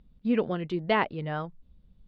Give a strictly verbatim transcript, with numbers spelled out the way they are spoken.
You don't want to do that, you know.